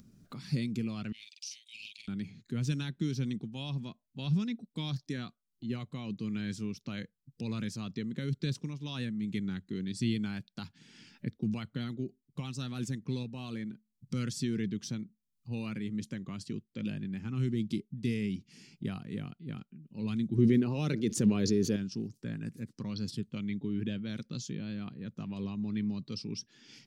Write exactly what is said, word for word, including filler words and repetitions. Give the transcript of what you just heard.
henkilöarvio, niin kyllä se näkyy se niin kuin vahva, vahva niin kuin kahtia jakautuneisuus tai polarisaatio, mikä yhteiskunnassa laajemminkin näkyy, niin siinä, että, että kun vaikka jonkun kansainvälisen globaalin pörssiyrityksen H R-ihmisten kanssa juttelee, niin nehän on hyvinkin day, ja, ja, ja ollaan niin kuin hyvin harkitsevaisia sen suhteen, että, että prosessit on niin kuin yhdenvertaisia, ja, ja tavallaan monimuotoisuus